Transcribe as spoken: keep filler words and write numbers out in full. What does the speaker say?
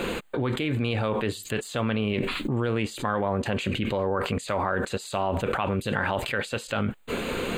what gave me hope is that so many really smart, well-intentioned people are working so hard to solve the problems in our healthcare system.